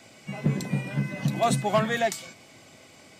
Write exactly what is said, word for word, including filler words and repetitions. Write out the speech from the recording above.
Je brosse pour enlever la...